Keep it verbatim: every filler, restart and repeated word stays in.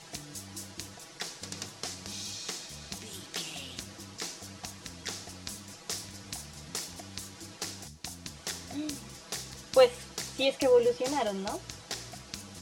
Pues sí, es que evolucionaron, ¿no?